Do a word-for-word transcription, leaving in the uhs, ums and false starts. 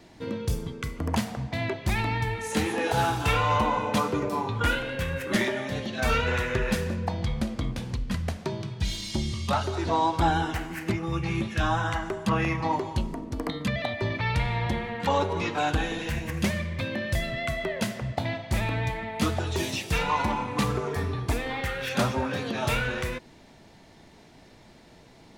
وقتی با من میمونی تنهاییمو باد میبره دوتا چشمام رو شبونه کرده.